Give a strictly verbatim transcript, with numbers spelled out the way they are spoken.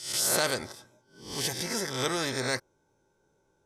seventh, which I think is like literally the next